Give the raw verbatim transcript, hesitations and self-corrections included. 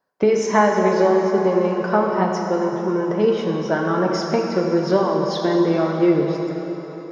This has resulted in incompatible implementations and unexpected results when they are used.